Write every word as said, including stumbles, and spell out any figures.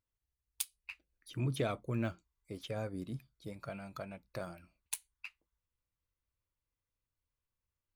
Kimu kyakuna ekyabiri kyenkanankana ttaano.